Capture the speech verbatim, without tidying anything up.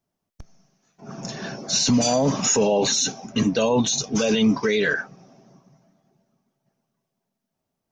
Small faults indulged leading greater.